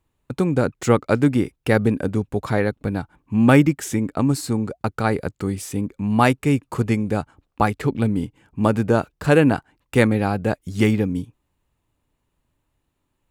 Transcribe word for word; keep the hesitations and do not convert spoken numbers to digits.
ꯃꯇꯨꯡꯗ ꯇ꯭ꯔꯛ ꯑꯗꯨꯒꯤ ꯀꯦꯕꯤꯟ ꯑꯗꯨ ꯄꯣꯈꯥꯏꯔꯛꯄꯅ ꯃꯩꯔꯤꯛꯁꯤꯡ ꯑꯃꯁꯨꯡ ꯑꯀꯥꯏ ꯑꯇꯣꯏꯁꯤꯡ ꯃꯥꯏꯀꯩ ꯈꯨꯗꯤꯡꯗ ꯄꯥꯏꯊꯣꯛꯂꯝꯃꯤ, ꯃꯗꯨꯗ ꯈꯔꯅ ꯀꯦꯃꯦꯔꯥꯗ ꯌꯩꯔꯝꯃꯤ꯫